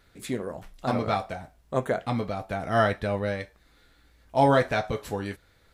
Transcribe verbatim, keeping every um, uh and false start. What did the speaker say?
funeral. I'm about know. that. Okay. I'm about that. All right, Del Rey. I'll write that book for you.